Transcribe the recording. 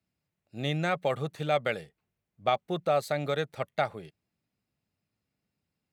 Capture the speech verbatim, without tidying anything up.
ନୀନା ପଢ଼ୁଥିଲାବେଳେ, ବାପୁ ତା' ସାଙ୍ଗରେ ଥଟ୍ଟା ହୁଏ ।